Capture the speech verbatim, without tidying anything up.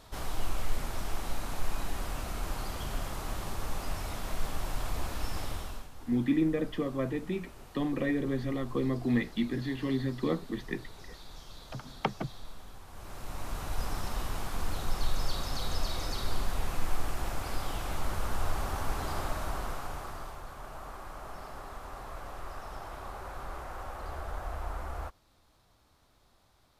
Mutil indartsuak batetik, Tom Raider bezalako emakume hipersexualizatuak bestetik.